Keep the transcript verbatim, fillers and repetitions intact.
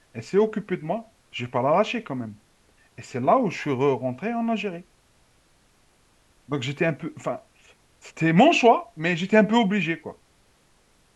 Elle s'est occupée de moi. Je vais pas la lâcher quand même. Et c'est là où je suis re- rentré en Algérie. Donc j'étais un peu, enfin, c'était mon choix, mais j'étais un peu obligé, quoi.